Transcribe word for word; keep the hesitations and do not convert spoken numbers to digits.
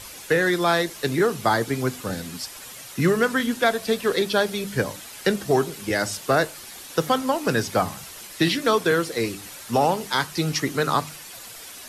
fairy lights, and you're vibing with friends. You remember you've got to take your H I V pill. Important, yes, but the fun moment is gone. Did you know there's a long-acting treatment option?